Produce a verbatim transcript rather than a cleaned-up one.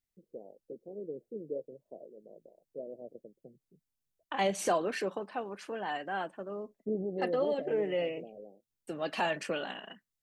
小，得看那种性格很好的妈妈，不然的话会很痛苦。哎，小的时候看不出来的，他都不不不，他都是我感觉能看出这来了。怎么看出来？